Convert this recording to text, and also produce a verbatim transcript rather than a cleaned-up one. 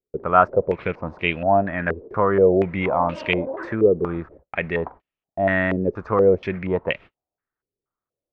with the last couple of clips on Skate one, and the tutorial will be on Skate two, I believe I did. And the tutorial should be at the